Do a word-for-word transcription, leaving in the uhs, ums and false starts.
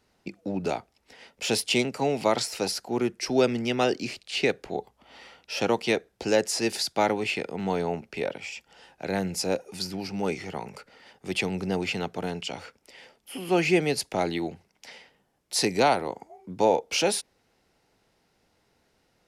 i uda. Przez cienką warstwę skóry czułem niemal ich ciepło. Szerokie plecy wsparły się o moją pierś. Ręce wzdłuż moich rąk wyciągnęły się na poręczach. Cudzoziemiec palił cygaro, bo przez